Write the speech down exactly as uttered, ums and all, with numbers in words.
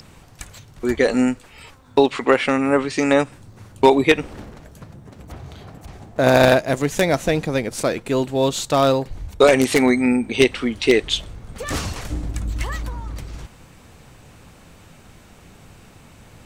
We're getting full progression and everything now. What are we hitting? Uh, everything, I think. I think it's like a Guild Wars style. But anything we can hit, we hit.